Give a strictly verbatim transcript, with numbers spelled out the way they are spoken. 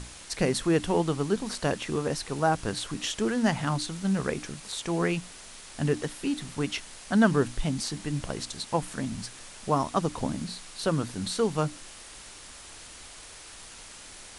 In this case, we are told of a little statue of Aesculapius, which stood in the house of the narrator of the story, and at the feet of which a number of pence had been placed as offerings, while other coins, some of them silver,